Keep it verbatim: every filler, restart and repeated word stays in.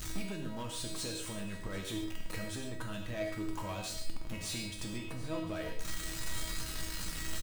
Even the most successful enterpriser comes into contact with cost and seems to be compelled by it.